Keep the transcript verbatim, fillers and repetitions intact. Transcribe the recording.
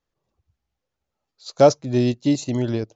сказки для детей семи лет